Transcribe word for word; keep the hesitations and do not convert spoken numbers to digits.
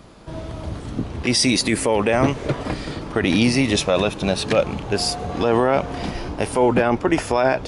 These seats do fold down pretty easy just by lifting this button, this lever up. They fold down pretty flat.